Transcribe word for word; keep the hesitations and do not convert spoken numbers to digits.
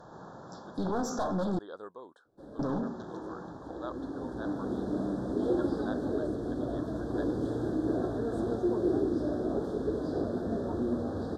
It won't stop me. The other boat. No. Over and pulled out to go that way. Just that flip, and he entered the